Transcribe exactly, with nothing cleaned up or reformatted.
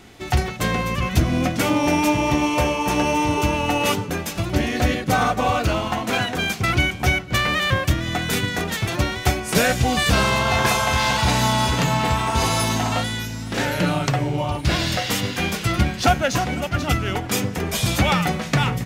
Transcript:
Chante, chante, vous avez chanté.